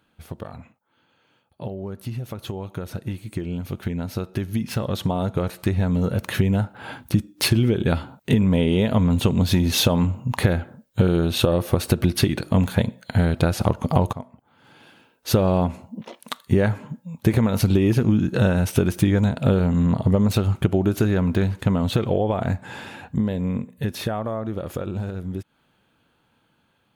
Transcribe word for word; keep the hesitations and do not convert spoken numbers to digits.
for børn. Og de her faktorer gør sig ikke gældende for kvinder, så det viser også meget godt det her med, at kvinder, de tilvælger en mage, om man så må sige, som kan øh, sørge for stabilitet omkring øh, deres afkom. Så ja, det kan man altså læse ud af statistikkerne, øhm, og hvad man så kan bruge det til, jamen det kan man jo selv overveje. Men et shout-out i hvert fald. Øh, hvis